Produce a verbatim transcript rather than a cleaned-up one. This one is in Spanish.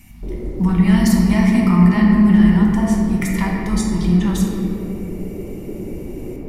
Volvió de su viaje con gran número de notas y extractos de libros